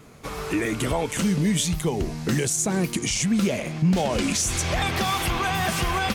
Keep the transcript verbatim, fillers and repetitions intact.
Les Grands Crus musicaux, le cinq juillet, Moist.